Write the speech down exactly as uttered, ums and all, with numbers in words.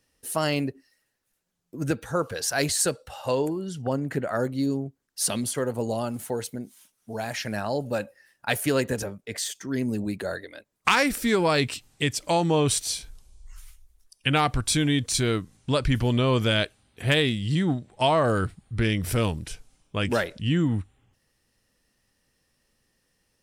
find the purpose. I suppose one could argue some sort of a law enforcement rationale, but I feel like that's an extremely weak argument. I feel like it's almost an opportunity to let people know that, hey, you are being filmed. Like, right. you